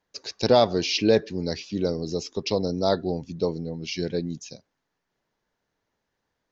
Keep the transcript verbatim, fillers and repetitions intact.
trawy ślepił na chwilę zaskoczone nagłą widownią źrenice.